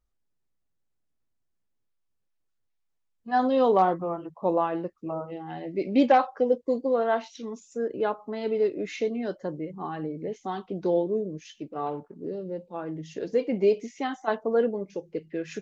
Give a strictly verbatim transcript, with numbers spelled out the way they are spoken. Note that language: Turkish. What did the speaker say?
İnanıyorlar böyle kolaylıkla yani. Bir, bir dakikalık Google araştırması yapmaya bile üşeniyor tabii haliyle. Sanki doğruymuş gibi algılıyor ve paylaşıyor. Özellikle diyetisyen sayfaları bunu çok yapıyor. Şu